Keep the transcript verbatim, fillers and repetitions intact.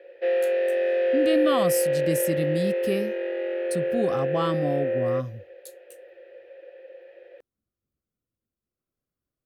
Ndị nọọsụ jidesiri m ike tupu agbaa m ọgwụ ahụ.